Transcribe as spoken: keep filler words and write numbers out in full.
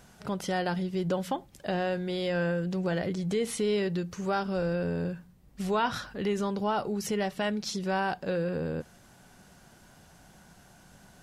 quand il y a l'arrivée d'enfants. Euh, mais euh, donc voilà, l'idée c'est de pouvoir euh, voir les endroits où c'est la femme qui va euh,